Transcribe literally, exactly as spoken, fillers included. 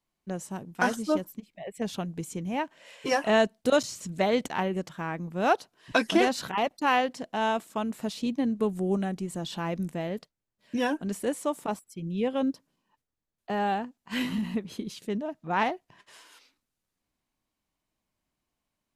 das ha- Ach weiß ich so, jetzt nicht mehr, ist ja schon ein bisschen her, ja, äh, durchs Weltall getragen wird. Und okay, er schreibt halt äh, von verschiedenen Bewohnern dieser Scheibenwelt. ja, Und es ist so faszinierend, äh, wie ich finde, weil